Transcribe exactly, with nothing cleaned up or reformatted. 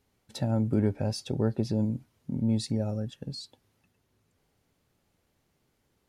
Town Budapest to work as a museologist.